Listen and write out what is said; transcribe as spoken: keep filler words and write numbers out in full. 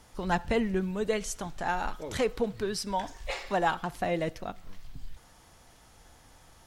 qu'on appelle le modèle standard, très pompeusement. Voilà, Raphaël, à toi.